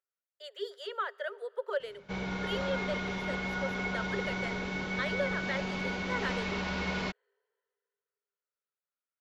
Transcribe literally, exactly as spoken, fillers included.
ఇది ఏమాత్రం ఒప్పుకోలేను. Premium delivery service కోసం డబ్బులు కట్టాను, అయినా నా ప్యాకేజీ ఇంకా రాలేదు.